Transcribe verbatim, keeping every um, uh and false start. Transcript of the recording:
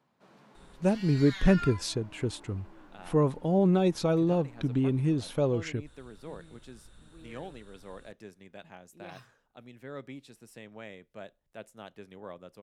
That me repenteth, said Tristram, uh, for of all knights I love to be in his fellowship. The resort, which is the only resort at Disney that has that. Yeah. I mean, Vero Beach is the same way, but that's not Disney World. That's